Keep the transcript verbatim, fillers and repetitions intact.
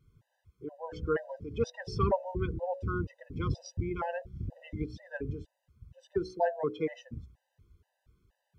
it works great with it. Just gets subtle movement, little turns, you can adjust the speed on it, and you can see that it just, just gives slight rotations.